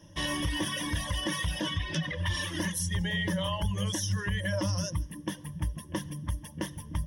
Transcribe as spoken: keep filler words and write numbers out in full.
You see me on the street.